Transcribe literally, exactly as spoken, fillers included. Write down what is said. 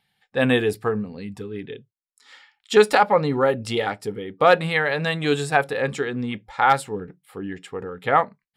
then it is permanently deleted. Just tap on the red deactivate button here, and then you'll just have to enter in the password for your Twitter account.